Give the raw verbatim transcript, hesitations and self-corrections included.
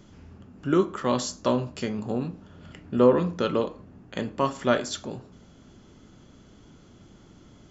Blue Cross Thong Kheng Home Lorong Telok and Pathlight School